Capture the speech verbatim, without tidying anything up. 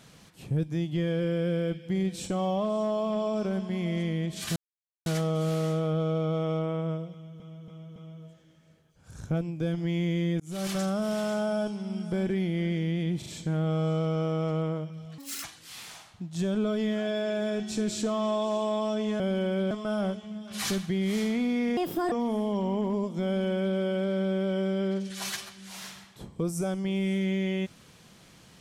که دیگه بیچاره میشه، خنده میزنن بریشه، جلوی چشای من که بی فروغه تو زمین